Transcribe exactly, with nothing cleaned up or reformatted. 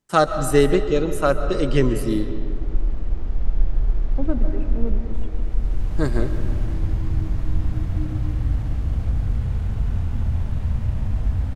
Saat bir Zeybek, yarım saatte Ege müziği. Olabilir, olabilir. Hı hı.